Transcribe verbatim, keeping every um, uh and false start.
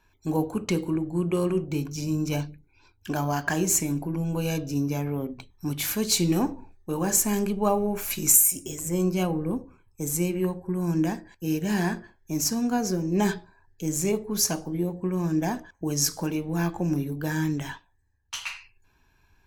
ng'okutte ku luguudo oludda e Jinja nga waakayisa enkulungo ya Jinja Road. Mu kifo kino we wasangibwa woofiisi ez'enjawulo ez'ebyokulonda era ensonga zonna ezeekuusa ku byokulonda we zikolebwako mu Uganda.